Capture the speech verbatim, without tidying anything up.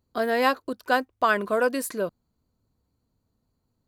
अनयाक उदकांत पाणघोडो दिसलो.